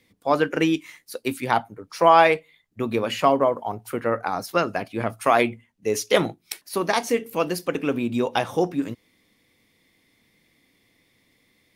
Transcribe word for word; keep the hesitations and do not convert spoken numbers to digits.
repository. So if you happen to try, do give a shout out on Twitter as well that you have tried this demo. So that's it for this particular video. I hope you enjoyed.